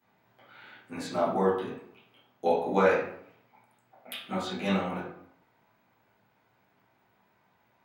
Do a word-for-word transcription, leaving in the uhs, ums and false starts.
and it's not worth it, walk away. Once again, I want to